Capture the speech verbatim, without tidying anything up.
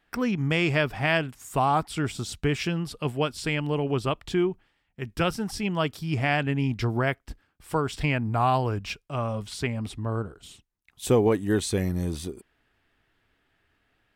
may have had thoughts or suspicions of what Sam Little was up to. It doesn't seem like he had any direct firsthand knowledge of Sam's murders. So what you're saying is